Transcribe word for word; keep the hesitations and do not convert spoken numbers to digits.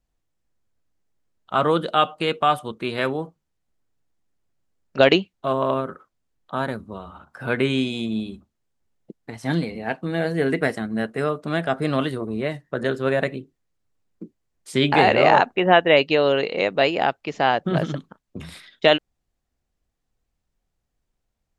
हर रोज आपके पास होती है वो। घड़ी। और अरे वाह, घड़ी। पहचान लिया यार तुमने, वैसे जल्दी पहचान जाते हो, अब तुम्हें काफी नॉलेज हो गई है पजल्स वगैरह की। सीख गए अरे हो अब। आपके साथ रह के और ए भाई आपके साथ बस। चलो।